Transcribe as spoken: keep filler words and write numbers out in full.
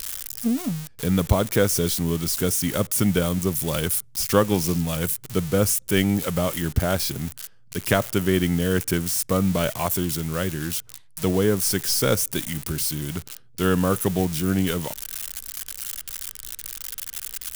Mm. In the podcast session, we'll discuss the ups and downs of life, struggles in life, the best thing about your passion, the captivating narratives spun by authors and writers, the way of success that you pursued, the remarkable journey of